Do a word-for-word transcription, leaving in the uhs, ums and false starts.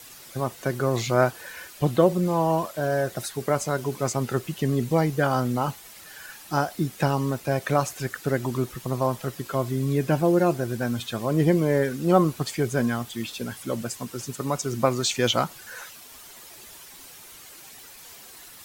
temat tego, że podobno ta współpraca Google'a z Anthropiciem nie była idealna i tam te klastry, które Google proponował Anthropicowi, nie dawały rady wydajnościowo. Nie wiemy, nie mamy potwierdzenia oczywiście na chwilę obecną, to jest informacja jest bardzo świeża.